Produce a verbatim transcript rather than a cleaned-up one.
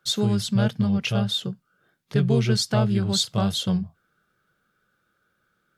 свого смертного часу, Ти, Боже, став його спасом.